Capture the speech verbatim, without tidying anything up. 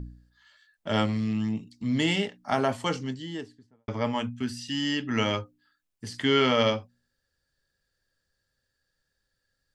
Hem, mais à la fois, je me dis: «Est-ce que ça va vraiment être possible?» Est-ce que, heu